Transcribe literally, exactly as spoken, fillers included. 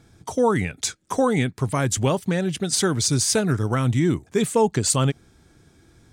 Corient. Corient provides wealth management services centered around you. They focus on